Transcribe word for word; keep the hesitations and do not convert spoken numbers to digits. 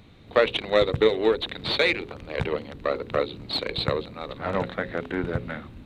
Question whether Bill Wirtz can say to them they're doing it by the president's say-so is another matter. I don't think I'd do that now.